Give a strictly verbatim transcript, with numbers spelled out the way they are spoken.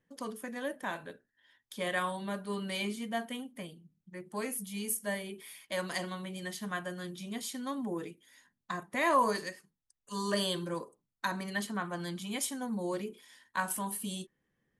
todo foi deletada, que era uma do Neji da Tenten. Depois disso, daí, é uma- era uma menina chamada Nandinha Shinomori. Até hoje, lembro, a menina chamava Nandinha Shinomori, a fanfic.